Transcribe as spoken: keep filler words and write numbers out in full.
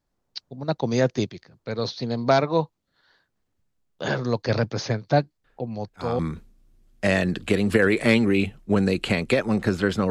como una comida típica, pero sin embargo, lo que representa como todo. Um, and getting very angry when they can't get one because there's no